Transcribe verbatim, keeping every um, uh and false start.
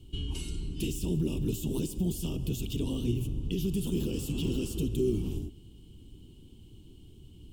Tes semblables sont responsables de ce qui leur arrive, et je détruirai ce qu'il reste d'eux.